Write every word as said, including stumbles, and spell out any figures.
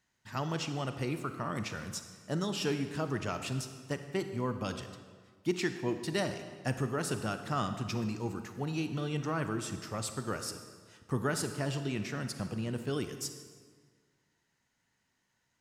how much you want to pay for car insurance, and they'll show you coverage options that fit your budget. Get your quote today at Progressive dot com to join the over twenty-eight million drivers who trust Progressive. Progressive Casualty Insurance Company and Affiliates.